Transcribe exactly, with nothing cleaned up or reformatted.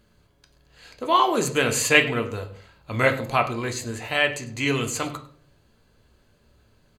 There's always been a segment of the American population that's had to deal in some